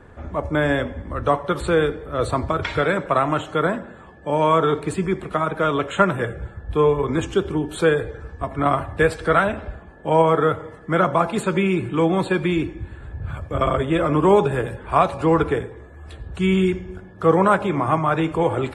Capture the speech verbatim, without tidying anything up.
अपने डॉक्टर से संपर्क करें, परामर्श करें और किसी भी प्रकार का लक्षण है तो निश्चित रूप से अपना टेस्ट कराएं। और मेरा बाकी सभी लोगों से भी ये अनुरोध है हाथ जोड़ के कि कोरोना की महामारी को हल्के